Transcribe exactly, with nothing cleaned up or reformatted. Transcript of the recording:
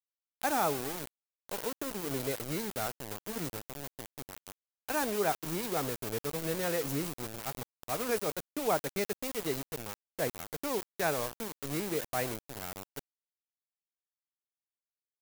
အဲ့ဒါကိုအုပ်ချုပ်သူအနေနဲ့အရေးယူတာဆိုတော့ဥပဒေနဲ့ဆုံးဖြတ်ချက်ဖြစ်တယ်အဲ့ဒါမျိုးကအရေးယူရမယ်ဆိုရင်တော်တော်များများလည်းအရေးယူဖို့လိုအပ်မှာဘာလို့လဲဆိုတော့တချို့ကတကယ်တစ်ချင်းတစ်ချင်းကြီးဖြစ်မှာတိုက်တာတချို့ကြတော့အရေးယူတဲ့အပိုင်းတွေဖြစ်တာ